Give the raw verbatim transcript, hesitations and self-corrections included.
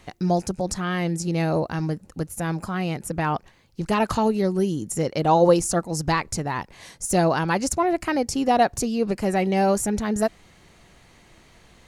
multiple times, you know, um, with, with some clients about you've got to call your leads. It it always circles back to that. So um, I just wanted to kind of tee that up to you because I know sometimes that